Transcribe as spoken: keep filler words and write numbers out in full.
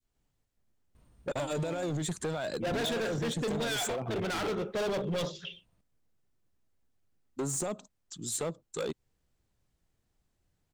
آه، ده رايي مفيش اختلاف. يا باشا ده السيستم ده اكتر من عدد الطلبه في مصر. بالظبط بالظبط.